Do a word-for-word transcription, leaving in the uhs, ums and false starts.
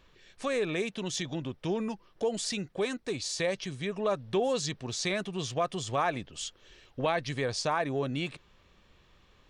Foi eleito no segundo turno com cinquenta e sete vírgula doze por cento dos votos válidos. O adversário Onig